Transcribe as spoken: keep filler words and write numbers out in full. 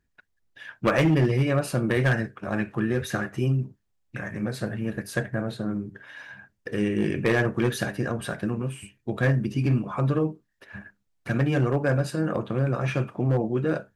وعلم اللي هي مثلا بعيدة عن عن الكلية بساعتين. يعني مثلا هي كانت ساكنة مثلا آه، بعيدة عن الكلية بساعتين أو ساعتين ونص، وكانت بتيجي المحاضرة تمانية إلا ربع مثلا أو تمانية إلا عشرة تكون موجودة.